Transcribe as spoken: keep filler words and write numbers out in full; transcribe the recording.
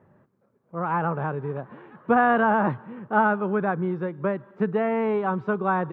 Or I don't know how to do that. But uh, uh, with that music. But today, I'm so glad